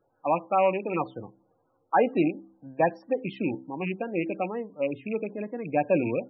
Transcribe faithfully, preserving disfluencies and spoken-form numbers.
අවස්ථාවලට වෙනස් වෙනවා. I think that's the issue. මම හිතන්නේ ඒක තමයි issue එක කියලා කියන්නේ ගැටලුව.